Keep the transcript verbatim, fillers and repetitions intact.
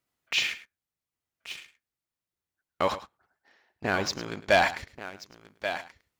Oh, now he's moving back. Now he's moving back.